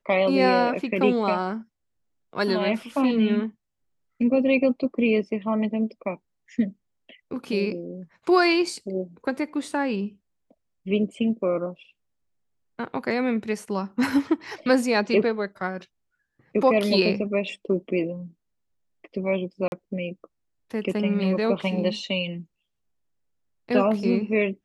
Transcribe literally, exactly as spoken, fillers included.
Kylie e a, Yeah, a ficam Carica. lá. Olha, Não bem é funny. fofinho. Encontrei aquilo que tu querias e realmente é muito caro. O quê? O, Pois, o quanto é que custa aí? vinte e cinco euros. Ah, ok, é o mesmo preço de lá. Mas, yeah, tipo, Eu, é bué caro. eu Para o quero uma que coisa é? bem estúpida que tu vais gozar comigo. Até Que eu tenho tenho no medo. meu É o carrinho da quê? Shein. É o Estás a quê? ver